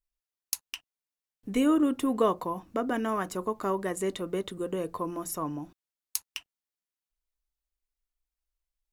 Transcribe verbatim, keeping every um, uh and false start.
Dhi uru tug oko, baba nowacho kokawo gaset obet godo e kom osomo.